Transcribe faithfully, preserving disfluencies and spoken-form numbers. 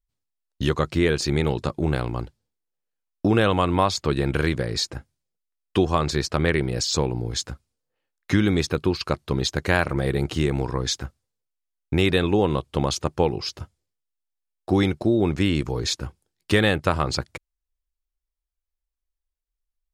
joka kielsi minulta unelman. Unelman mastojen riveistä, tuhansista merimiessolmuista, kylmistä tuskattomista käärmeiden kiemuroista, niiden luonnottomasta polusta, kuin kuun viivoista, kenen tahansa